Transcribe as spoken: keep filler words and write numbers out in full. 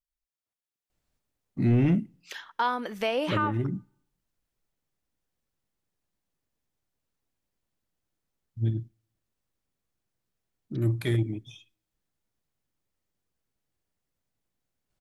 Mm, Um, they have okay. اوكي ماشي.